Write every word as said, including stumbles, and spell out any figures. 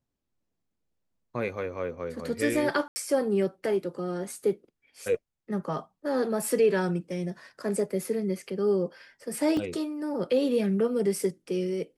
はいはいはいはいそう、はい。へえ。突然アクションに寄ったりとかして、しはい。なんか、あまあスリラーみたいな感じだったりするんですけど、そう、最はい。近のエイリアンロムルスっていう